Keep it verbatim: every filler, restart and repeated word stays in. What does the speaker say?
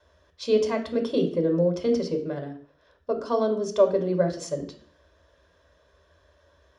She attacked Macheath in a more tentative manner, but Colin was doggedly reticent.